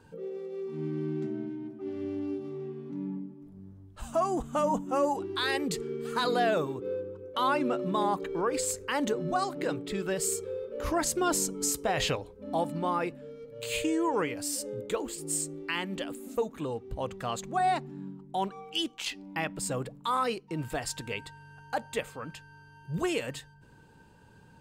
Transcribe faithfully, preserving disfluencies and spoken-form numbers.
Ho, ho, ho, and hello. I'm Mark Rees, and welcome to this Christmas special of my Curious Ghosts and Folklore podcast, where on each episode I investigate a different, weird,